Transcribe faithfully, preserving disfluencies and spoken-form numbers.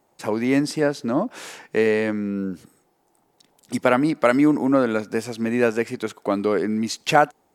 audiencias, ¿no? Eh, y para mí, para mí un, uno de, las, de esas medidas de éxito es cuando en mis chats